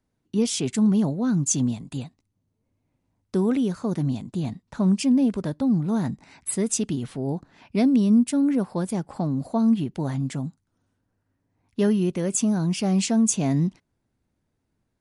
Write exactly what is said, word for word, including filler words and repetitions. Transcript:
也始终没有忘记缅甸。独立后的缅甸，统治内部的动乱此起彼伏，人民终日活在恐慌与不安中。由于德钦昂山生前